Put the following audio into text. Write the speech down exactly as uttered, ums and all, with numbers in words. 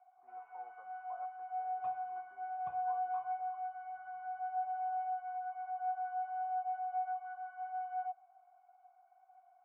vehicles and plastic bags swooping and floating nimbly.